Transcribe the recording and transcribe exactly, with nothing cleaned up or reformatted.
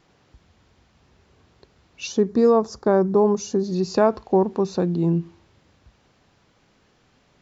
шипиловская дом шестьдесят корпус один